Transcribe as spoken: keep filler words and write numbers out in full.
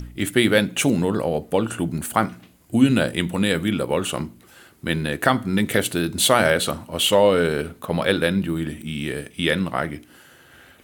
F B vandt to nul over Boldklubben Frem, uden at imponere vildt og voldsomt. Men øh, kampen den kastede den sejr af sig, og så øh, kommer alt andet jo i, i, i anden række.